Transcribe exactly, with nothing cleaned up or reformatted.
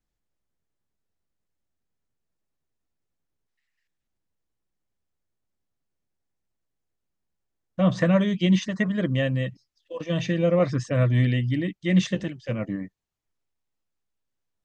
Tamam, senaryoyu genişletebilirim. Yani soracağın şeyler varsa senaryo ile ilgili genişletelim senaryoyu.